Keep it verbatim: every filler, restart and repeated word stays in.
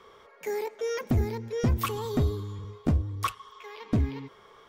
Good up in my, good up in my tea.